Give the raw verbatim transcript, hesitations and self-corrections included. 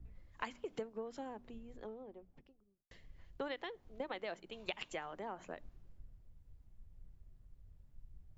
I think it's damn gross ah, please. Oh, damn freaking gross. No, that time then my dad was eating 鸭脚, then I was like